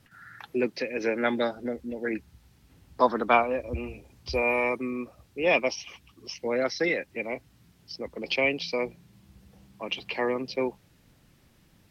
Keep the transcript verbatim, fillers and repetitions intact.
looked at it as a number, not, not really bothered about it. And um, yeah, that's, that's the way I see it, you know. It's not going to change, so I'll just carry on till